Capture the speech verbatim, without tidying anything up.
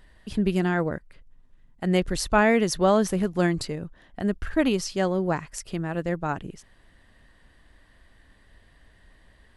we can begin our work. And they perspired as well as they had learned to, and the prettiest yellow wax came out of their bodies.